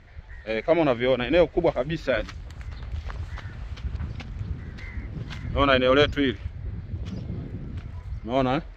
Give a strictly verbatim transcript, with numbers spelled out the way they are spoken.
E, kama unavyoona eneo kubwa kabisa yani. Unaona eneo letu hili. Unaona eh?